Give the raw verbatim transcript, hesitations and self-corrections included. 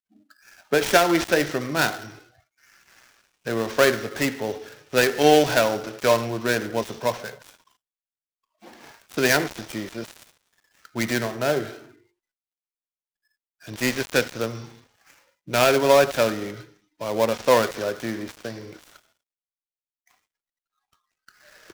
But shall we say from man? They were afraid of the people. They all held that John really was a prophet. So the answer, Jesus, we do not know. And Jesus said to them, neither will I tell you by what authority I do these things.